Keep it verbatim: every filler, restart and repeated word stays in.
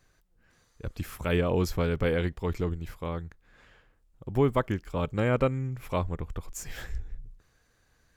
Ihr habt die freie Auswahl. Bei Erik brauche ich, glaube ich, nicht fragen. Obwohl, wackelt gerade. Naja, dann fragen wir doch trotzdem.